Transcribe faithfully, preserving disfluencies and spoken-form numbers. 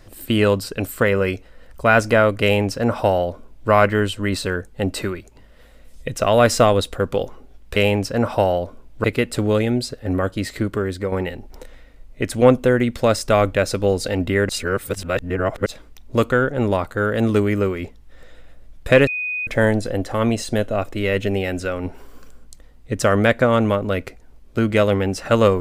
Fields, and Fraley, Glasgow, Gaines, and Hall, Rogers, Reeser, and Toohey. It's all I saw was purple. Gaines and Hall, Pickett to Williams, and Marquise Cooper is going in. It's one thirty plus dog decibels and deer surface by Looker and Locker and Louie Louie. Pettis returns and Tommy Smith off the edge in the end zone. It's our Mecca on Montlake, Lou Gellerman's Hello